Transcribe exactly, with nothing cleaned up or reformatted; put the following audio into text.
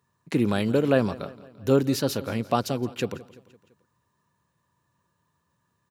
एक रिमांयडर लाय म्हाका, दर दिसा सकाळीं पांचांक उठचें पडटलें.